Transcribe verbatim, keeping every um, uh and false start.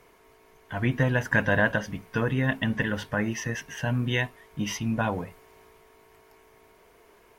Habita en las Cataratas Victoria entre los países Zambia y Zimbabue.